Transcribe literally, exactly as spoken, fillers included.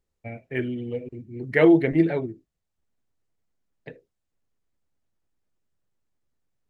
ال- الجو جميل قوي.